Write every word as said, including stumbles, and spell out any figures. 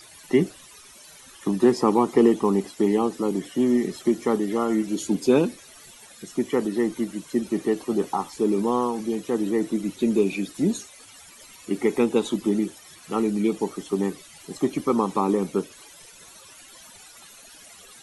Je voudrais savoir quelle est ton expérience là-dessus. Est-ce que tu as déjà eu du soutien? Est-ce que tu as déjà été victime peut-être de harcèlement ou bien tu as déjà été victime d'injustice et quelqu'un t'a soutenu dans le milieu professionnel? Est-ce que tu peux m'en parler un peu?